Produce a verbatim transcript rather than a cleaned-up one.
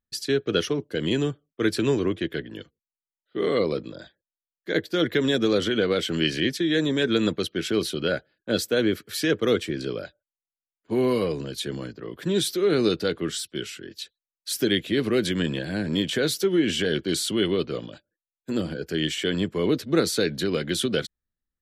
подошел к камину, протянул руки к огню. «Холодно. Как только мне доложили о вашем визите, я немедленно поспешил сюда, оставив все прочие дела». «Полноте, мой друг, не стоило так уж спешить. Старики вроде меня не часто выезжают из своего дома. Но это еще не повод бросать дела государства».